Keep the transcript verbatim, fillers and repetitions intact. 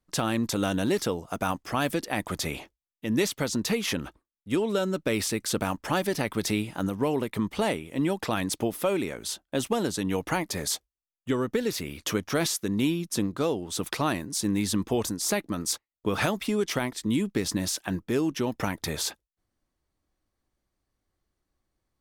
Time to learn a little about private equity. In this presentation, you'll learn the basics about private equity and the role it can play in your clients' portfolios, as well as in your practice. Your ability to address the needs and goals of clients in these important segments will help you attract new business and build your practice.